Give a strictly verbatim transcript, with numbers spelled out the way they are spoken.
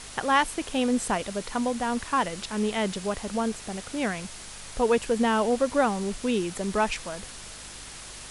At last they came in sight of a tumble-down cottage on the edge of what had once been a clearing, but which was now overgrown with weeds and brushwood.